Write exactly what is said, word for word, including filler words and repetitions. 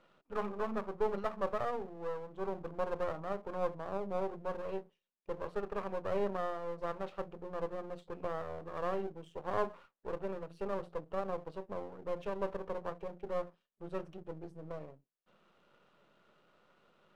نروح نروح ناخد لهم اللحمة بقى ونزورهم بالمرة بقى هناك ونقعد معاهم، وهو بالمرة ايه تبقى صلة رحم، ويبقى ايه ما زعلناش حد، قلنا رضينا الناس كلها القرايب والصحاب ورضينا نفسنا واستمتعنا واتبسطنا، ويبقى ان شاء الله تلات أربع أيام كده لذاذ جدا بإذن الله يعني.